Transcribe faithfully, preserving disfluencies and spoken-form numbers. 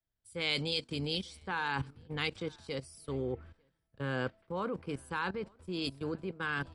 se nije ti ništa, najčešće su e, poruke i savjeti ljudima